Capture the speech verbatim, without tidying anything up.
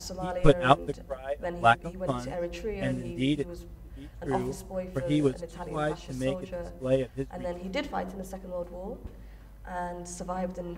Somalia, put out the cry of then lack he, he of funds, Eritrea, and he, indeed he was an office boy for, for he was an Italian fascist to make soldier, a display of his and then he did fight in the Second World War and survived and